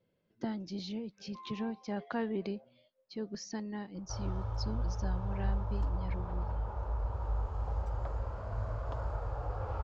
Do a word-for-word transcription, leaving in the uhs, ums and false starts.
yatangije icyiciro cya kabiri cyo gusana inzibutso za Murambi Nyarubuye